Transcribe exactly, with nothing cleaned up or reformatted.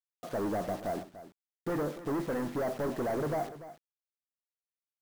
cavidad basal. Pero se diferencia porque la verba